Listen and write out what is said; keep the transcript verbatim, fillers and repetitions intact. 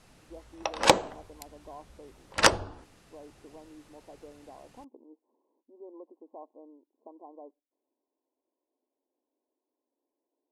just using something like a golf baby, right, to run these multi-billion dollar companies, you then look at yourself, and sometimes I